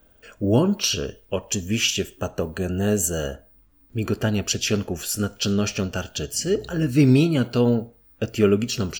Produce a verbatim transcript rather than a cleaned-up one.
Łączy oczywiście w patogenezę migotania przedsionków z nadczynnością tarczycy, ale wymienia tą etiologiczną